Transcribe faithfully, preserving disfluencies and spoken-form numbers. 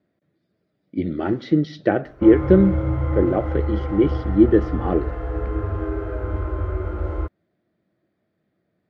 In manchen Stadtvierteln verlaufe ich mich jedes Mal.